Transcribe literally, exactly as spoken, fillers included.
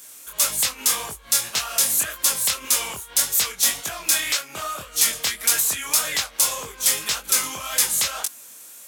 Пацанов, а всех пацанов судит темные ночи. Ты красивая, очень отрывается.